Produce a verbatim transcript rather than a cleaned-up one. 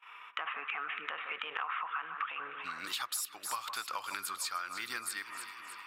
dafür kämpfen, dass wir den auch voranbringen. Ich habe es beobachtet, auch in den sozialen Medien. Sie